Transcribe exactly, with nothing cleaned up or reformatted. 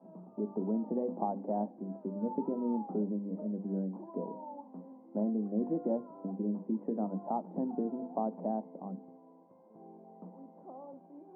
with the Win Today podcast and significantly improving your interviewing skills, landing major guests and being featured on a top ten business podcast on